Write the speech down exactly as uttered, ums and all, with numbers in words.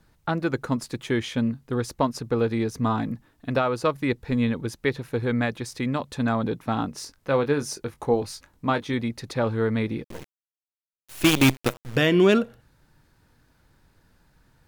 Under the Constitution, the responsibility is mine, and I was of the opinion it was better for Her Majesty not to know in advance, though it is, of course, my duty to tell her immediately. Philip Benwell